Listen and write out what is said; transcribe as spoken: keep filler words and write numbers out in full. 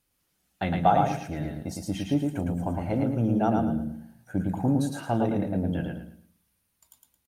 Ein Beispiel ist die Stiftung von Henry Nannen für die Kunsthalle in Emden.